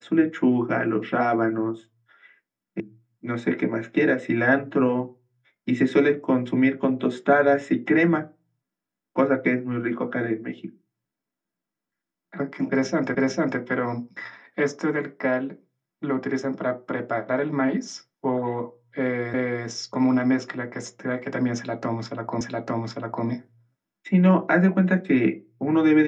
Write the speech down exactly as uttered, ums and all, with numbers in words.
su lechuga, los rábanos, no sé qué más quiera, cilantro, y se suele consumir con tostadas y crema, cosa que es muy rico acá en México. Ah, qué interesante, interesante, pero esto del cal lo utilizan para preparar el maíz o eh, es como una mezcla que, se- que también se la toma, se la come, se la toma, se la come. Si no, haz de cuenta que uno debe